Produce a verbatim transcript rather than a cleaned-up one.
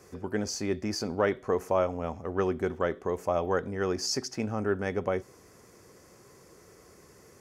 We're going to see a decent write profile, well, a really good write profile. We're at nearly sixteen hundred megabytes.